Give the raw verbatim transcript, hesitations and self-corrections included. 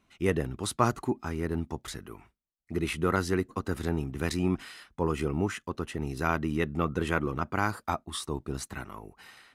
Jeden pospátku a jeden popředu. Když dorazili k otevřeným dveřím, položil muž otočený zády jedno držadlo na práh a ustoupil stranou.